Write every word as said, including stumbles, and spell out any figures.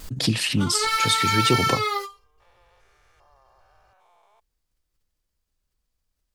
Qu'ils finissent. Tu vois ce que je veux dire ou pas?